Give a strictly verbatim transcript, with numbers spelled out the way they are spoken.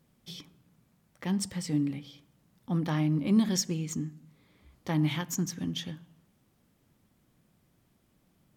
Ganz persönlich, um dein inneres Wesen, deine Herzenswünsche.